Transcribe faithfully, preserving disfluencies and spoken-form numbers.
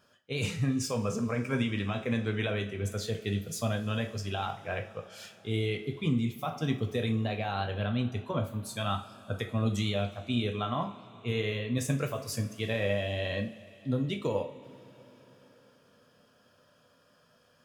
E insomma sembra incredibile, ma anche nel duemilaventi questa cerchia di persone non è così larga, ecco. E, e quindi il fatto di poter indagare veramente come funziona la tecnologia, capirla, no? E mi ha sempre fatto sentire, non dico